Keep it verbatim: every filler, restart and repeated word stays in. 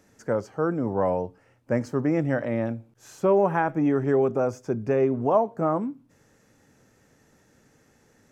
discuss her new role. Thanks for being here, Anne. So happy you're here with us today. Welcome.